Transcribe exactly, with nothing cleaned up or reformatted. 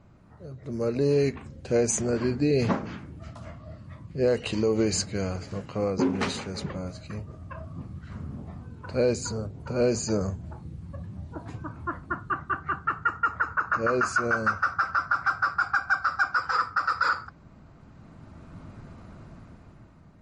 عبدالملک تست ندیدی؟ یک کیلو ویسکی هست من قواز میشت از پادکی تایسون تایسون تایسون